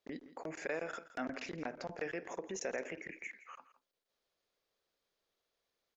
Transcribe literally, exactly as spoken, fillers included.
lui confère un climat tempéré propice à l'agriculture.